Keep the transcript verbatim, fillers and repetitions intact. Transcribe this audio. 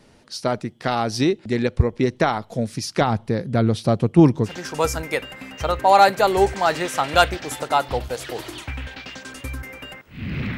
stati casi delle proprietà confiscate dallo Stato turco. शुभ संकेत शरद पवारांच्या लोक माझे सांगाती पुस्तकात गौप्यस्फोट.